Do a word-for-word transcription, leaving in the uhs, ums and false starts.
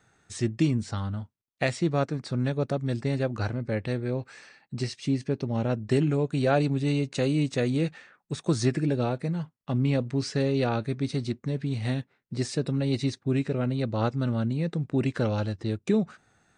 ضدی انسان ہو۔ ایسی باتیں سننے کو تب ملتی ہیں جب گھر میں بیٹھے ہوئے ہو، جس چیز پہ تمہارا دل ہو کہ یار یہ مجھے یہ چاہیے ہی چاہیے، اس کو ضد لگا کے نا امی ابو سے یا آگے پیچھے جتنے بھی ہیں جس سے تم نے یہ چیز پوری کروانی ہے، بات منوانی ہے، تم پوری کروا لیتے ہو۔ کیوں؟